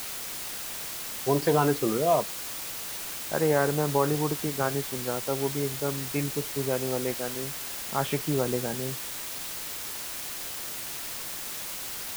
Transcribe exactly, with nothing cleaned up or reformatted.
कौन से गाने सुन रहे हो आप? अरे यार मैं बॉलीवुड के गाने सुन रहा था, वो भी एकदम दिल को छू जाने वाले गाने, आशिकी वाले गाने।